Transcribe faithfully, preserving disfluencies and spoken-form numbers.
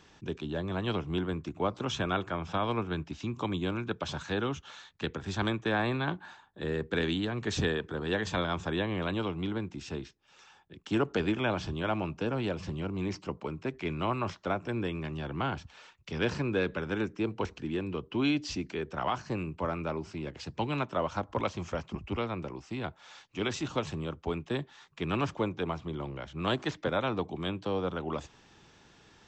de que ya en el año dos mil veinticuatro se han alcanzado los veinticinco millones de pasajeros que precisamente AENA eh, prevían que se preveía que se alcanzarían en el año dos mil veintiséis. Quiero pedirle a la señora Montero y al señor ministro Puente que no nos traten de engañar más, que dejen de perder el tiempo escribiendo tweets y que trabajen por Andalucía, que se pongan a trabajar por las infraestructuras de Andalucía. Yo le exijo al señor Puente que no nos cuente más milongas. No hay que esperar al documento de regulación